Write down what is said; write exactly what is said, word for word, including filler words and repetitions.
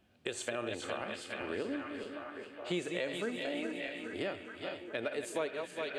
is found in Christ. Really? He's everything? Yeah. And it's like, it's like